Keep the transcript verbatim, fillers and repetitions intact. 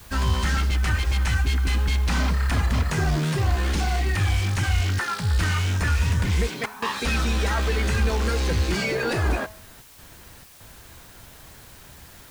I really need no nurse to feel it.